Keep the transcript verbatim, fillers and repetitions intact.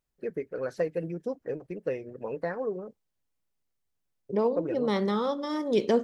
cái việc là xây kênh YouTube để mà kiếm tiền quảng cáo luôn á. Đúng, nhưng mà nó nó nhiều đôi